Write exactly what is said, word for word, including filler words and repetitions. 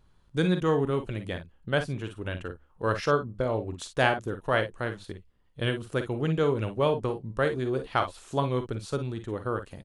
Then the door would open again, messengers would enter, or a sharp bell would stab their quiet privacy, and it was like a window in a well-built, brightly lit house flung open suddenly to a hurricane.